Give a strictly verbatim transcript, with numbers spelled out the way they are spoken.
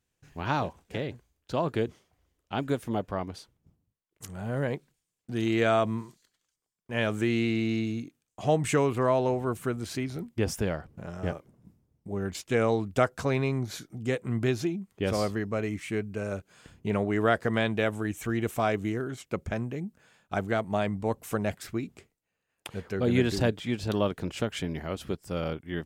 Wow. Okay. It's all good. I'm good for my promise. All right. The um, now the home shows are all over for the season. Yes, they are. Uh, yeah. We're still duck cleanings getting busy. Yes. So everybody should, uh, you know, we recommend every three to five years, depending. I've got mine booked for next week. That they're well, you just do. had you just had a lot of construction in your house with uh, your